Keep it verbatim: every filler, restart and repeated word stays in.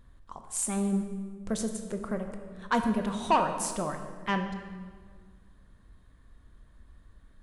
All the same, persisted the critic, I think it a horrid story, and